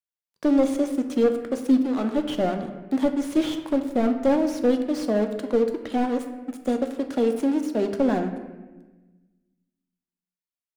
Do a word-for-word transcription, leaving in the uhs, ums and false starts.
the necessity of proceeding on her journey, and her decision confirmed Darrow's vague resolve to go to Paris instead of retracing his way to London.